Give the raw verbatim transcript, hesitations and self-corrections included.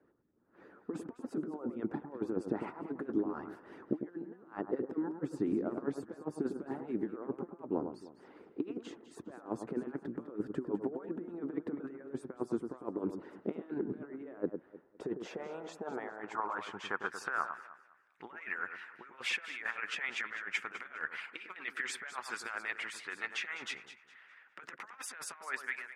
Responsibility empowers us to have a good life. We are not at the mercy of our spouse's behavior or problems. Each spouse can act both to avoid being a victim of the other spouse's problems and, better yet, to change the marriage relationship itself. Later, we will show you how to change your marriage for the better, even if your spouse is not interested in changing. But the process always begins